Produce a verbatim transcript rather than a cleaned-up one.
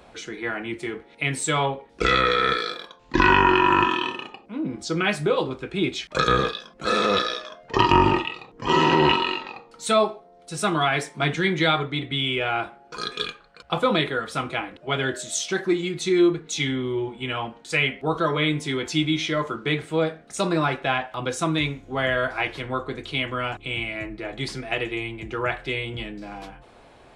here on YouTube. And so, mm, some nice build with the peach. So, to summarize, my dream job would be to be uh, a filmmaker of some kind, whether it's strictly YouTube to, you know, say work our way into a T V show for Bigfoot, something like that, um, but something where I can work with the camera and uh, do some editing and directing and uh,